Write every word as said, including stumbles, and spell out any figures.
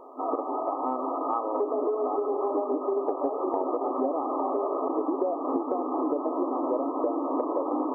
Tidak bukan tidak mungkin anggaran dan